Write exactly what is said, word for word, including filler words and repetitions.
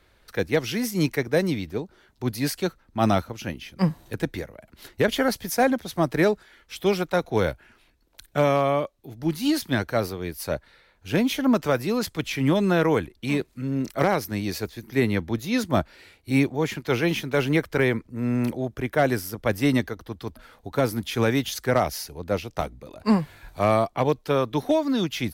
сказать, я в жизни никогда не видел буддистских монахов-женщин. Mm. Это первое. Я вчера специально посмотрел, что же такое. Э, в буддизме, оказывается, женщинам отводилась подчиненная роль. И м, разные есть ответвления буддизма. И, в общем-то, женщин даже некоторые м, упрекали за падение, как тут, тут указано, человеческой расы. Вот даже так было. Mm. А, а вот а, духовные учитель,